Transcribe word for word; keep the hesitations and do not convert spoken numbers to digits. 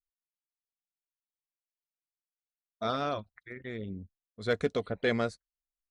Ah, ok. O sea que toca temas.